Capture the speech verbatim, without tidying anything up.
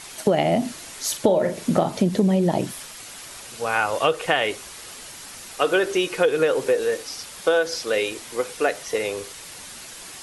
where sport got into my life. Wow, okay. I'm going to decode a little bit of this. Firstly, reflecting